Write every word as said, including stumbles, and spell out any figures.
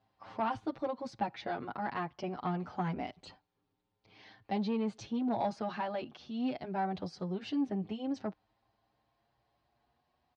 across the political spectrum are acting on climate. Benji and his team will also highlight key environmental solutions and themes for